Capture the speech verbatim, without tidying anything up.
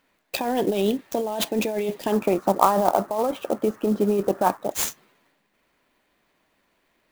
Currently, the large majority of countries have either abolished or discontinued the practice.